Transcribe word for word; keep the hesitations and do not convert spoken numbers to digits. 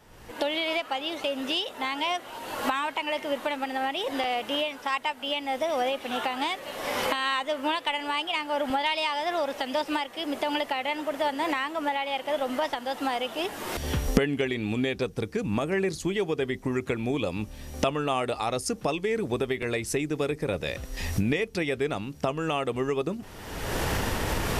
தொழிலை பதிவு செஞ்சு நாங்கள் மாவட்டங்களுக்கு விற்பனை பண்ணுற மாதிரி இந்த டிஎன் ஸ்டார்ட் அப் டிஎன் வந்து உதவி பண்ணியிருக்காங்க. அது மூலம் கடன் வாங்கி நாங்கள் ஒரு முதலாளி ஆகிறது ஒரு சந்தோஷமாக இருக்குது. மித்தவங்களுக்கு கடன் கொடுத்து வந்தால் நாங்கள் முதலாளியாக இருக்கிறது ரொம்ப சந்தோஷமாக இருக்குது. பெண்களின் முன்னேற்றத்திற்கு மகளிர் சுய உதவி குழுக்கள் மூலம் தமிழ்நாடு அரசு பல்வேறு உதவிகளை செய்து வருகிறது. நேற்றைய தினம் தமிழ்நாடு முழுவதும்